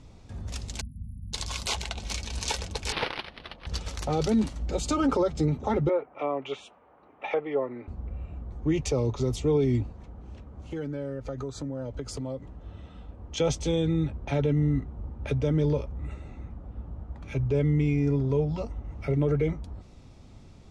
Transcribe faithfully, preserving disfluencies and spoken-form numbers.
I've been, I've still been collecting quite a bit, uh, just heavy on retail, because that's really here and there. If I go somewhere, I'll pick some up. Justin Adam, Ademilola, Ademilola out of Notre Dame.